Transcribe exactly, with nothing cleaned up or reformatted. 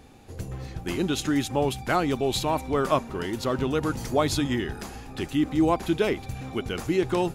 The industry's most valuable software upgrades are delivered twice a year to keep you up to date with the vehicle